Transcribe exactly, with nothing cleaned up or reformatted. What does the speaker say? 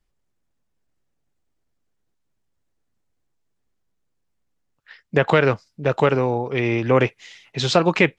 De acuerdo, de acuerdo, eh, Lore. Eso es algo que